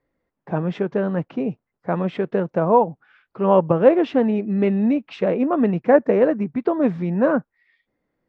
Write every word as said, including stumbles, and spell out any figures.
כמה שיותר נקי, כמה שיותר טהור. כלומר, ברגע שאני מניק, שהאמא מניקה את הילד, היא פתאום מבינה